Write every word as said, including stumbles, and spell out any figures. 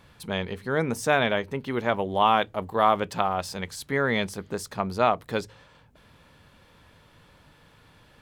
Man, if you're in the Senate, I think you would have a lot of gravitas and experience if this comes up, because